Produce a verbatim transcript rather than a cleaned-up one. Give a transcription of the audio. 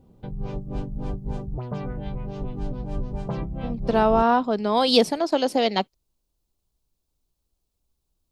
Un trabajo, ¿no? Y eso no solo se ve en la